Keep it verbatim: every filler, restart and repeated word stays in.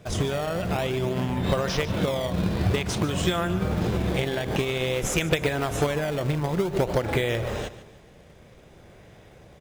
En la ciudad hay un proyecto de exclusión en la que siempre quedan afuera los mismos grupos, porque